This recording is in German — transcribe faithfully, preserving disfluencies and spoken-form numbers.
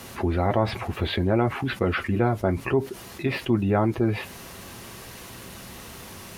Posadas professioneller Fußballspieler beim Club Estudiantes